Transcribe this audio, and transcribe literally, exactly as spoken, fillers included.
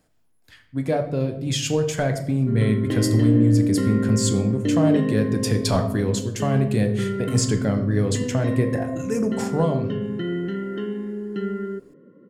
We got the these short tracks being made because the way music is being consumed. We're trying to get the TikTok reels. We're trying to get the Instagram reels. We're trying to get that little crumb